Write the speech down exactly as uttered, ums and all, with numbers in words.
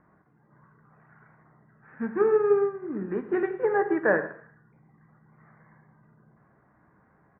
Лики-лики напиток.